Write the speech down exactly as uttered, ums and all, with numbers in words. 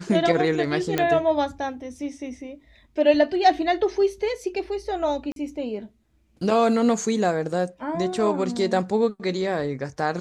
Qué Éramos, horrible, aquí sí imagínate. éramos bastante, sí, sí, sí. Pero en la tuya, al final tú fuiste, ¿sí que fuiste o no quisiste ir? No, no, no fui, la verdad. De hecho, porque Ah, tampoco quería eh, gastar